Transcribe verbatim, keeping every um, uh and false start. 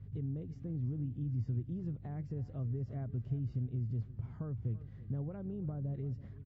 it makes things really easy. So the ease of access of this application is just perfect. Now, what I mean by that is